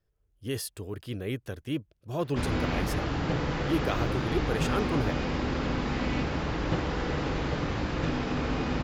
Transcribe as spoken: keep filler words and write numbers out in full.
یہ اسٹور کی نئی ترتیب بہت الجھن کا باعث ہے۔ یہ گاہکوں کے لیے پریشان کن ہے۔